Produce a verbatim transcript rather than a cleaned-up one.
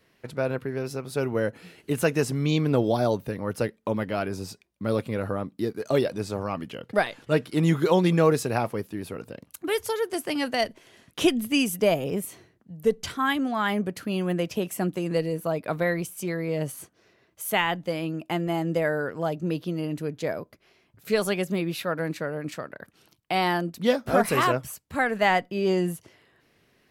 talked about in a previous episode where it's like this meme in the wild thing where it's like, oh my God, is this, am I looking at a haram? Yeah, oh yeah, this is a harami joke. Right. Like, and you only notice it halfway through sort of thing. But it's sort of this thing of that kids these days, the timeline between when they take something that is like a very serious, sad thing and then they're like making it into a joke feels like it's maybe shorter and shorter and shorter. And yeah, perhaps I would say so. Part of that is